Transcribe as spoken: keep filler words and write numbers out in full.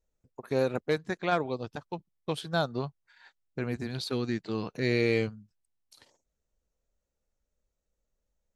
Porque de repente, claro, cuando estás co- cocinando, permíteme un segundito. eh,